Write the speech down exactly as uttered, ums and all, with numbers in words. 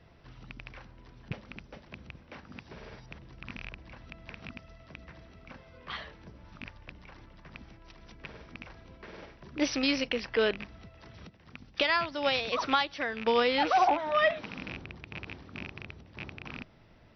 This music is good. Get out of the way, it's my turn, boys.